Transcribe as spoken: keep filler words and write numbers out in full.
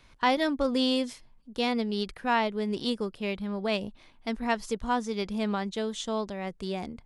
"I don't believe," Ganymede cried when the eagle carried him away, and perhaps deposited him on Joe's shoulder at the end.